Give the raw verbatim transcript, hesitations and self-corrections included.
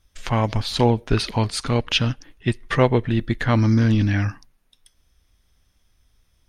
Father sold this old sculpture, he'd probably become a millionaire.